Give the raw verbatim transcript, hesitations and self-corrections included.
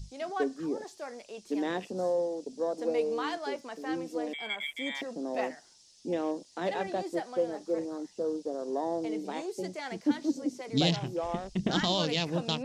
You know what? I want to start an A T M the national, the Broadway, to make my life, my family's life, and our future national, better. You know, I, I've got this thing of getting on shows that are long. And if you sit down and consciously set yourself, yeah. oh yeah, we'll talk